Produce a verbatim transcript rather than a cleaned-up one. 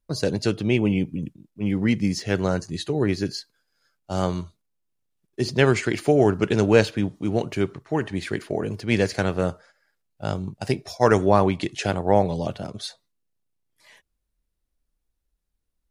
concept. And so to me, when you when you read these headlines and these stories, it's um, it's never straightforward. But in the West, we we want to purport it to be straightforward. And to me, that's kind of a um, I think part of why we get China wrong a lot of times.